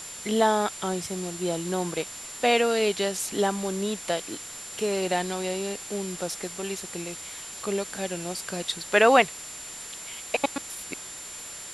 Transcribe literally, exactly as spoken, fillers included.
La, ay, se me olvida el nombre, pero ella es la monita l- que era novia de un basquetbolista que le colocaron los cachos. Pero bueno,